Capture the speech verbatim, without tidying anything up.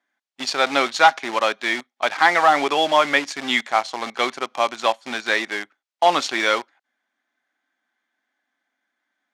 He said I'd know exactly what I'd do. I'd hang around with all my mates in Newcastle and go to the pub as often as they do. Honestly though,